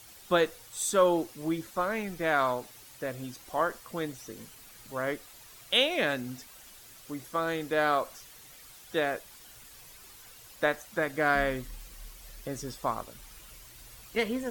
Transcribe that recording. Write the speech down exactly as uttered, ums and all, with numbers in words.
But so we find out that he's part Quincy, right? And we find out that that's, that guy is his father. Yeah, he's a